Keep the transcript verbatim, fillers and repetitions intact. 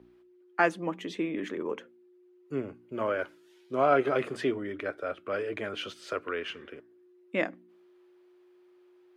as much as he usually would. Mm, no, yeah. No, I, I can see where you'd get that, but again, it's just a separation thing. Yeah.